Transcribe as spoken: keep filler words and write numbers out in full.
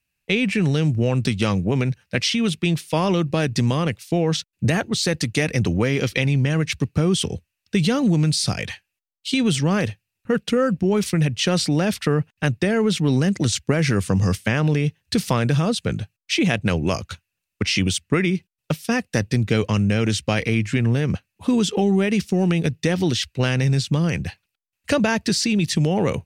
Adrian Lim warned the young woman that she was being followed by a demonic force that was said to get in the way of any marriage proposal. The young woman sighed. He was right. Her third boyfriend had just left her, and there was relentless pressure from her family to find a husband. She had no luck, but she was pretty, a fact that didn't go unnoticed by Adrian Lim, who was already forming a devilish plan in his mind. Come back to see me tomorrow.